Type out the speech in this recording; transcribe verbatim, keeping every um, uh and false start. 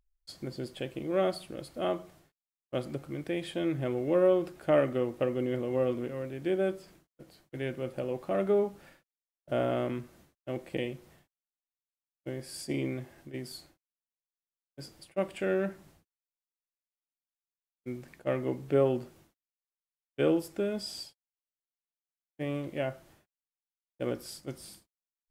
This is checking Rust, Rust up, Rust documentation, hello world, cargo, cargo new hello world, we already did it. We did it with hello cargo. Um, okay, we've seen these, this structure, and cargo build builds this. Okay, yeah, yeah let's, let's